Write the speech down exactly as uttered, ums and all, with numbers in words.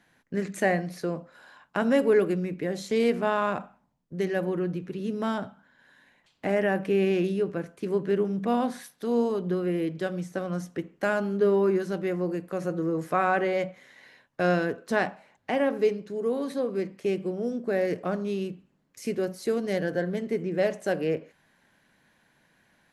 Nel senso, a me quello che mi piaceva del lavoro di prima era che io partivo per un posto dove già mi stavano aspettando, io sapevo che cosa dovevo fare, eh, cioè era avventuroso perché comunque ogni situazione era talmente diversa che